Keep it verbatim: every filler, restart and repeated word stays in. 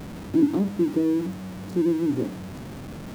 and off we go to the river.